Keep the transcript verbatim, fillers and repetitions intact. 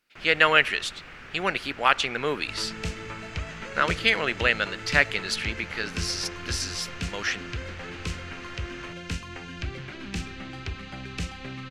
He had no interest. He wanted to keep watching the movies. Now, we can't really blame it on the tech industry because this is, this is motion